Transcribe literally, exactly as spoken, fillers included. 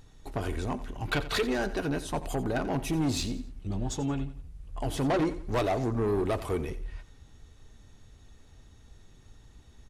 Par exemple, on capte très bien Internet sans problème en Tunisie. Même en Somalie. En Somalie, voilà, vous l'apprenez.